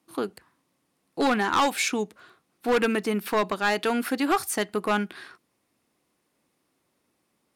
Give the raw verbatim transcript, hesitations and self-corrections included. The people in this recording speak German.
rück. Ohne Aufschub wurde mit den Vorbereitungen für die Hochzeit begonnen